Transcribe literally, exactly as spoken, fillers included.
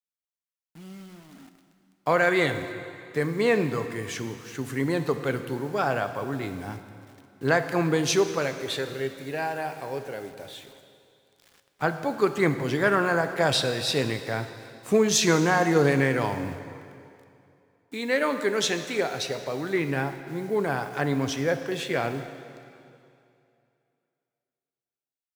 Ahora bien, temiendo que su sufrimiento perturbara a Paulina, la convenció para que se retirara a otra habitación. Al poco tiempo llegaron a la casa de Séneca funcionarios de Nerón. Y Nerón, que no sentía hacia Paulina ninguna animosidad especial,